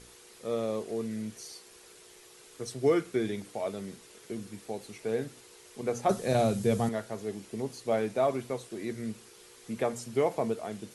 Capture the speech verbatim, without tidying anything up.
äh, und das Worldbuilding vor allem irgendwie vorzustellen. Und das hat er, der Mangaka, sehr gut genutzt, weil dadurch, dass du eben die ganzen Dörfer mit einbeziehst,